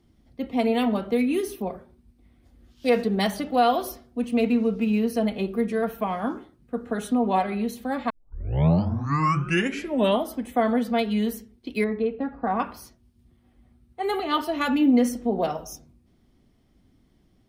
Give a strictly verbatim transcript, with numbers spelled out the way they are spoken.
depending on what they're used for. We have domestic wells, which maybe would be used on an acreage or a farm for personal water use for a house. Irrigation wells, which farmers might use to irrigate their crops. And then we also have municipal wells.